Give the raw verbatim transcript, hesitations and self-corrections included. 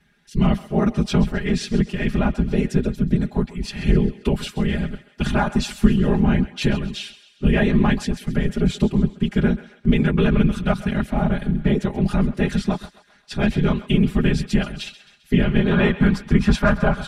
Maar voordat het zover is, wil ik je even laten weten dat we binnenkort iets heel tofs voor je hebben. De gratis Free Your Mind Challenge. Wil jij je mindset verbeteren, stoppen met piekeren, minder belemmerende gedachten ervaren en beter omgaan met tegenslag? Schrijf je dan in voor deze challenge via w w w punt driehonderdzesenzestig dagen